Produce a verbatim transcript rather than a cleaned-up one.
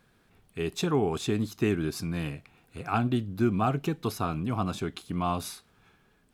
えー、チェロを教えに来ているですね、アンリ・ドゥ・マルケットさんにお話を聞きます。